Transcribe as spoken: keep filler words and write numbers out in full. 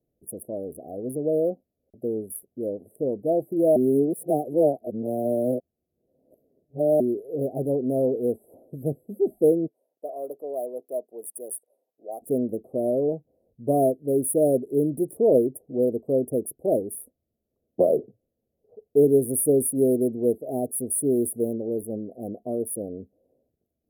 as far as I was aware. There's, you know, Philadelphia, it's not wrong, and uh, uh, I don't know if the, the thing, the article I looked up was just watching The Crow, but they said in Detroit, where The Crow takes place, right, it is associated with acts of serious vandalism and arson,